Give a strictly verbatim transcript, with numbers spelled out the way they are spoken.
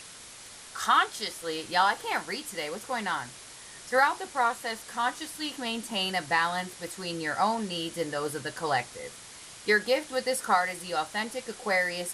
consciously, y'all, I can't read today. What's going on? Throughout the process, consciously maintain a balance between your own needs and those of the collective. Your gift with this card is the authentic Aquarius